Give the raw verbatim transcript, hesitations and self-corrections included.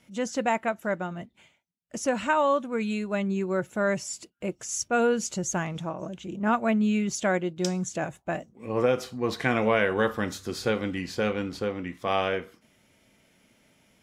just to back up for a moment. So how old were you when you were first exposed to Scientology? Not when you started doing stuff, but... Well, that was kind of why I referenced the seventy-seven, seventy-five.